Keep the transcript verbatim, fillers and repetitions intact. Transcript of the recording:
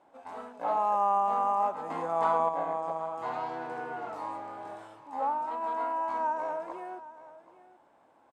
of yours.